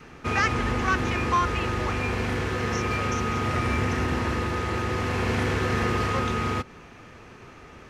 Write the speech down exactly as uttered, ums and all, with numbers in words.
Back to the dropship on main point.